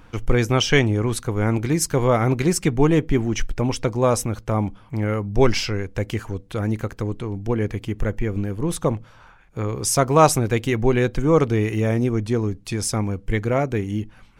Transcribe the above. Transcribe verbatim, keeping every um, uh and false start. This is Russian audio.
В произношении русского и английского английский более певуч, потому что гласных там больше таких вот, они как-то вот более такие пропевные в русском. Согласные такие более твердые, и они вот делают те самые преграды и